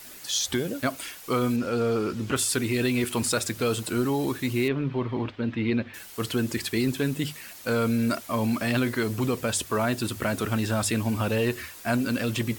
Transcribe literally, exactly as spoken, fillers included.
te steunen. Ja, uh, uh, de Brusselse regering heeft ons zestigduizend euro gegeven voor, voor, twintig, voor twintig tweeëntwintig um, om eigenlijk Budapest Pride, dus de Pride-organisatie in Hongarije, en een L G B